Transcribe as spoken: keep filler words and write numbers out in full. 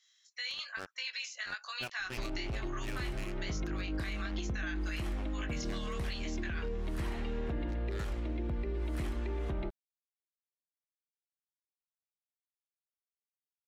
Staying activis en la Comitato de Eŭropaj Urbestroj kaj Magistratoj por esploro pri Esperanto.